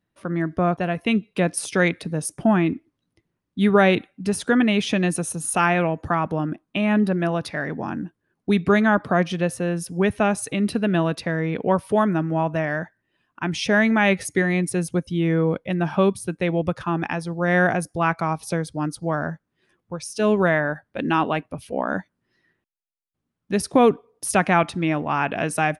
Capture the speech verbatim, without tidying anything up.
from your book that I think gets straight to this point. You write, discrimination is a societal problem and a military one. We bring our prejudices with us into the military or form them while there. I'm sharing my experiences with you in the hopes that they will become as rare as Black officers once were. We're still rare, but not like before. This quote stuck out to me a lot as I've